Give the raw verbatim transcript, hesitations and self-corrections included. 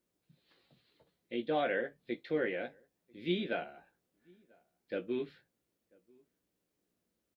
A daughter, Victoria, viva! The Boof